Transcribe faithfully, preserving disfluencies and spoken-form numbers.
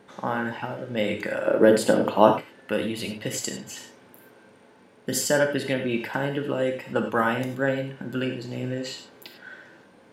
on how to make a redstone clock, but using pistons. This setup is going to be kind of like the Brian Brain, I believe his name is.